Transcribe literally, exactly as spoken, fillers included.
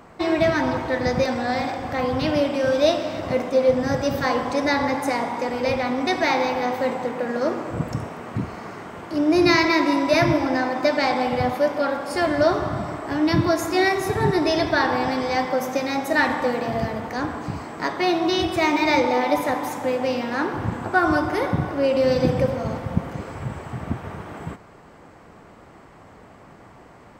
ഇവിടെ വന്നിട്ടുള്ളത് നമ്മൾ കഴിഞ്ഞ വീഡിയോയിൽ എടുത്തിരുന്നു ദി ഫൈറ്റ് എന്ന് പറഞ്ഞ ചാപ്റ്ററിലെ രണ്ട് പാരഗ്രാഫ് എടുത്തിട്ടുള്ളൂ. ഇന്ന് ഞാൻ അതിൻ്റെ മൂന്നാമത്തെ പാരഗ്രാഫ് കുറച്ചുള്ളൂ. ഞാൻ ക്വസ്റ്റ്യൻ ആൻസർ ഒന്നും ഇതിൽ പറയണില്ല, ക്വസ്റ്റ്യൻ ആൻസർ അടുത്ത വീഡിയോയിൽ കാണിക്കാം. അപ്പോൾ എൻ്റെ ഈ ചാനൽ എല്ലാവരും സബ്സ്ക്രൈബ് ചെയ്യണം. അപ്പോൾ നമുക്ക് വീഡിയോയിലേക്ക് പോകാം.